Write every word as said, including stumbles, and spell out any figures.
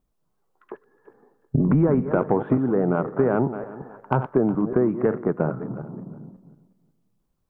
Bi aita posibleen artean hazten dute ikerketa.